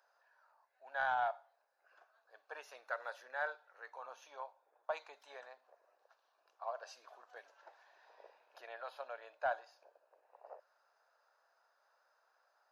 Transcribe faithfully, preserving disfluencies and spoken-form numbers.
Una empresa internacional reconoció, un país que tiene, ahora sí, disculpen, quienes no son orientales,